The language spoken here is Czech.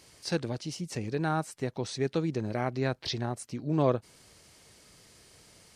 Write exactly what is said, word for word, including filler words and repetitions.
dva tisíce jedenáct jako Světový den rádia třináctého února.